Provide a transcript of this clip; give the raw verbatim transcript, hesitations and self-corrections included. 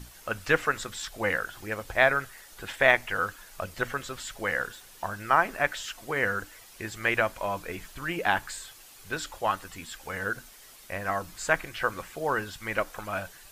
a difference of squares. We have a pattern to factor a difference of squares. Our nine x squared is made up of a three x, this quantity squared, and our second term, the four, is made up from a